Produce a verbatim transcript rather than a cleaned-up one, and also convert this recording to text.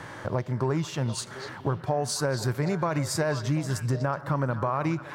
Like in Galatians, where Paul says, if anybody says Jesus did not come in a body,